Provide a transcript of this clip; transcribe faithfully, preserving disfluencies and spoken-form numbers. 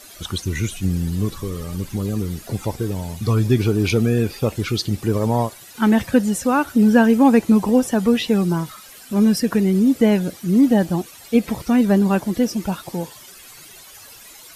parce que c'était juste une autre, un autre moyen de me conforter dans, dans l'idée que j'allais jamais faire quelque chose qui me plaît vraiment. Un mercredi soir, nous arrivons avec nos gros sabots chez Omar. On ne se connaît ni d'Ève ni d'Adam, et pourtant il va nous raconter son parcours.